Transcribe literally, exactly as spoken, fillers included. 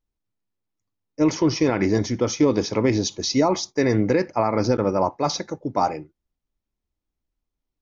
Els funcionaris en situació de serveis especials tenen dret a la reserva de la plaça que ocuparen.